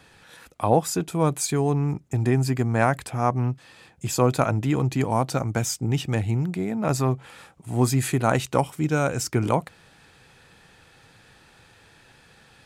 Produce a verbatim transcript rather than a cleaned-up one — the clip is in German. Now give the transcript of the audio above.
Auch Situationen, in denen Sie gemerkt haben, ich sollte an die und die Orte am besten nicht mehr hingehen, also wo Sie vielleicht doch wieder es gelockt